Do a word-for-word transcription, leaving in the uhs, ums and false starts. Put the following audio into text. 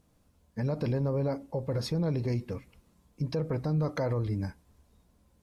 En la telenovela "Operación Alligator", interpretando a Carolina.